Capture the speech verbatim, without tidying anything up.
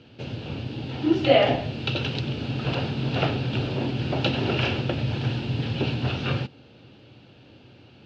Who's there?